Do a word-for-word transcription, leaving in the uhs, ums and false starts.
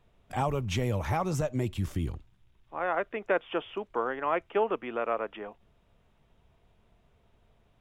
out of jail. How does that make you feel? I, I think that's just super. You know, I killed to be let out of jail.